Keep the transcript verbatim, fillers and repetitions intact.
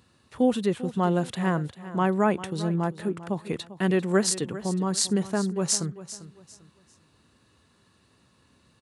ported it with my left hand. My right was in my coat pocket, and it rested upon my Smith and Wesson.